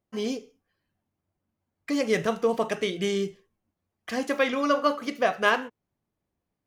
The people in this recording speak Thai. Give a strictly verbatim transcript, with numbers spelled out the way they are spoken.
นี้ก็ยังเห็นทำตัวปกติดีใครจะไปรู้แล้วก็คิดแบบนั้น